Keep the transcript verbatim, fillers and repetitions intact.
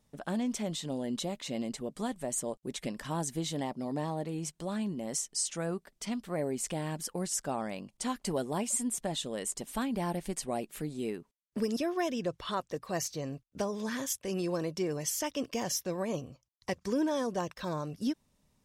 of unintentional injection into a blood vessel, which can cause vision abnormalities, blindness, stroke, temporary scabs, or scarring. Talk to a licensed specialist to find out if it's right for you. When you're ready to pop the question, the last thing you want to do is second-guess the ring. At Blue Nile dot com, you